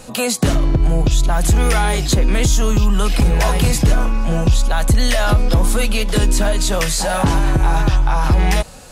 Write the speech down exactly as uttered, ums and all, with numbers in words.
Walking step, move, slide to the right. Check, make sure you looking nice. Walking step, move, slide to the left. Don't forget to touch yourself. I, I, I, I'm